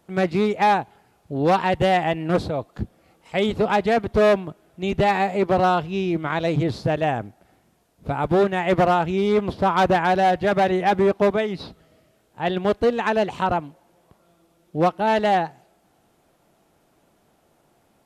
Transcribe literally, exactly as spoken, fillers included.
المجيء وأداء النسك، حيث أجبتم نداء إبراهيم عليه السلام. فأبونا إبراهيم صعد على جبل أبي قبيس المطل على الحرم وقال: